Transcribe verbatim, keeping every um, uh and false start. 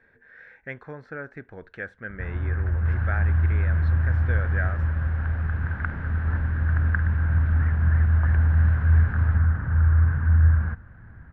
En konservativ podcast med mig, Ronny Berggren, som kan stödjas.